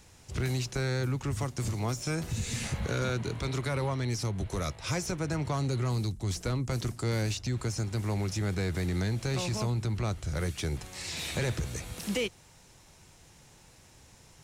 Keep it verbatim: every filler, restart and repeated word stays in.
spre niște lucruri foarte frumoase uh, pentru care oamenii s-au bucurat. Hai să vedem cu underground-ul cum stăm, pentru că știu că se întâmplă o mulțime de evenimente uh-huh. și s-au întâmplat recent. Repede. De-